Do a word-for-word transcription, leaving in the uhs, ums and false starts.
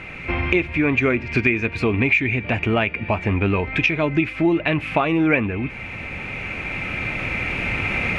If you enjoyed today's episode, make sure you hit that like button below to check out the full and final render.